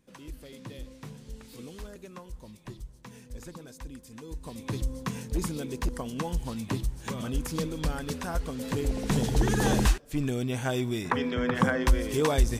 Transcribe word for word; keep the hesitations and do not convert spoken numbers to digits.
If I dare, for long way non compete. A second a street no compete. Reason that they keep on one hundred. Man eating the man it talk on trade. Fino on your highway. Fino on your highway. Here why is it?